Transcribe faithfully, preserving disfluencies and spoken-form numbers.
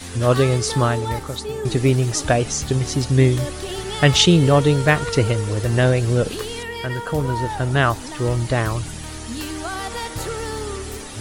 nodding and smiling across the intervening space to Missus Moon, and she nodding back to him with a knowing look, and the corners of her mouth drawn down.